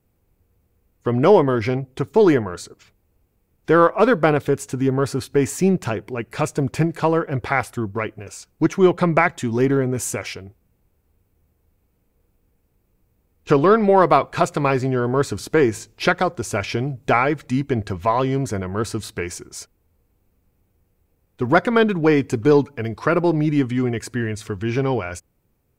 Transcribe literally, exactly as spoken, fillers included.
from no immersion to fully immersive. There are other benefits to the immersive space scene type, like custom tint color and pass-through brightness, which we will come back to later in this session. To learn more about customizing your immersive space, check out the session, Dive Deep into Volumes and Immersive Spaces. The recommended way to build an incredible media viewing experience for vision O S